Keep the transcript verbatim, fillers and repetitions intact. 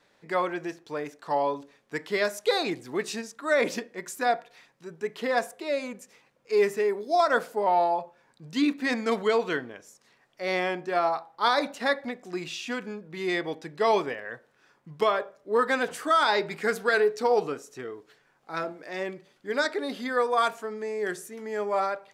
Go to this place called the Cascades, which is great, except that the Cascades is a waterfall deep in the wilderness. And uh, I technically shouldn't be able to go there, but we're gonna try because Reddit told us to. Um, and you're not gonna hear a lot from me or see me a lot